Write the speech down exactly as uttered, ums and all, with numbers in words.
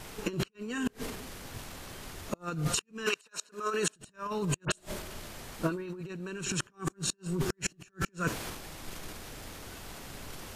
in Kenya. Uh, too many testimonies to tell. Just, I mean, we did ministers' conferences with Christian churches. I